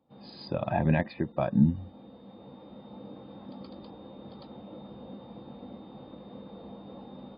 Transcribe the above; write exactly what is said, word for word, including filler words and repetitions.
So I have an extra button.